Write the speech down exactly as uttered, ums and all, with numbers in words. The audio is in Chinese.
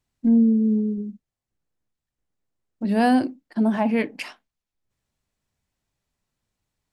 嗯，我觉得可能还是差